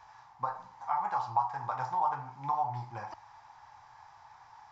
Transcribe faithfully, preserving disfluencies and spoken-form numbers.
but I remember there was mutton but there's no other no more meat left